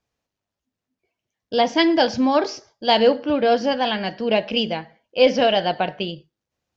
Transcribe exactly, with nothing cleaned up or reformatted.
La sang dels morts, la veu plorosa de la natura crida: és hora de partir.